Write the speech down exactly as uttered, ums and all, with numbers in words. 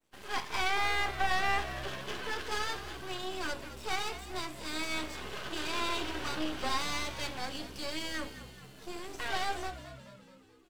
Forever, you broke up with me over text message. Yeah, you want me back, I know you do. You said